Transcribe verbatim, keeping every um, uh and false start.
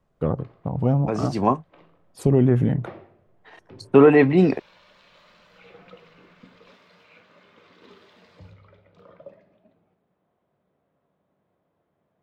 carré. Alors, vraiment, Vas-y, un dis-moi. solo leveling. Solo leveling,